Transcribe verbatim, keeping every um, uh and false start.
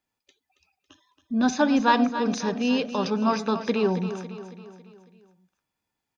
No se li van concedir els honors del triomf.